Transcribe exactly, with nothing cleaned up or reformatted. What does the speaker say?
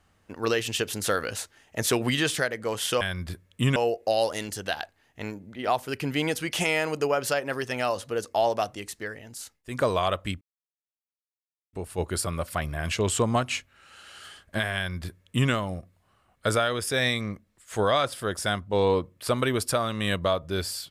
relationships and service. And so we just try to go so and you know all into that. And we offer the convenience we can with the website and everything else, but it's all about the experience. I think a lot of people focus on the financials so much. And, you know, as I was saying, for us, for example, somebody was telling me about this